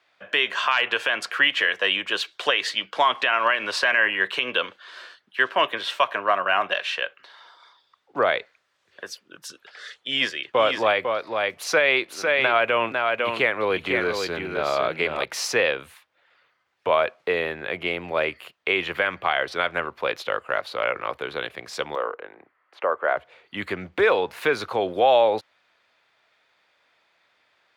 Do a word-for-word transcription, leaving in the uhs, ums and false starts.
big high defense creature that you just place, you plonk down right in the center of your kingdom, your opponent can just fucking run around that shit. Right. It's it's easy. But easy. like but like say say now I don't now I don't you can't really you do can't this really in do this uh, a game uh, like Civ, but in a game like Age of Empires, and I've never played StarCraft, so I don't know if there's anything similar in StarCraft. You can build physical walls